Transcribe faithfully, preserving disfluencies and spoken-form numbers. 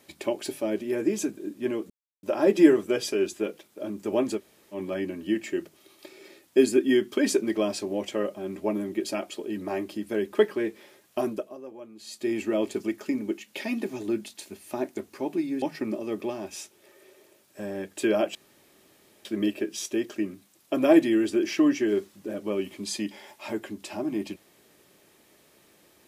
detoxified. Yeah, these are, you know, the idea of this is that, and the ones online on YouTube, is that you place it in the glass of water and one of them gets absolutely manky very quickly and the other one stays relatively clean, which kind of alludes to the fact they're probably using water in the other glass uh, to actually make it stay clean. And the idea is that it shows you, uh, well, you can see how contaminated